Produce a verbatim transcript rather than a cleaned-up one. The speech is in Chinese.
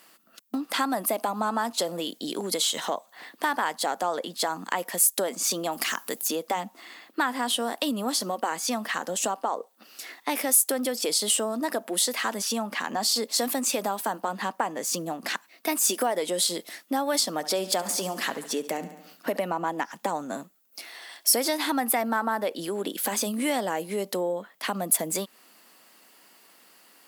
他们在帮妈妈整理遗物的时候，爸爸找到了一张艾克斯顿信用卡的结单，骂他说：诶，你为什么把信用卡都刷爆了？艾克斯顿就解释说，那个不是他的信用卡，那是身份窃盗犯帮他办的信用卡。但奇怪的就是，那为什么这一张信用卡的结单会被妈妈拿到呢？随着他们在妈妈的遗物里发现越来越多他们曾经